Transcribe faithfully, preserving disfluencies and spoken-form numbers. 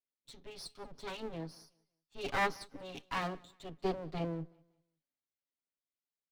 to be spontaneous. He asked me out to Din Din.